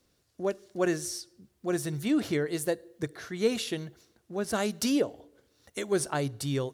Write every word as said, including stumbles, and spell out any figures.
what, what is, what is in view here is that the creation was ideal. It was ideal